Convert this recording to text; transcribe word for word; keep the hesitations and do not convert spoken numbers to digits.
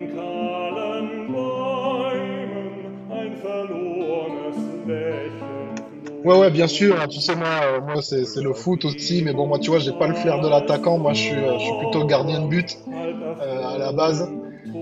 Ouais, ouais, bien sûr. hein, Tu sais, moi, euh, moi c'est c'est le foot aussi. Mais bon, moi, tu vois, j'ai pas le flair de l'attaquant. Moi, je suis, euh, je suis plutôt gardien de but euh, à la base.